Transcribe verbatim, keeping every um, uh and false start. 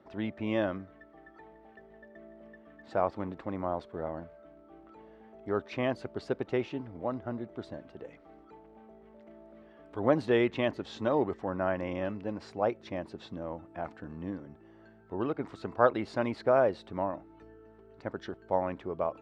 three P M South wind to twenty miles per hour. Your chance of precipitation, one hundred percent today. For Wednesday, chance of snow before nine A M, then a slight chance of snow after noon. But we're looking for some partly sunny skies tomorrow. Temperature falling to about